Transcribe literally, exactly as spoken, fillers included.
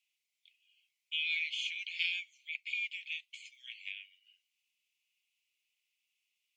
I should have repeated it for him.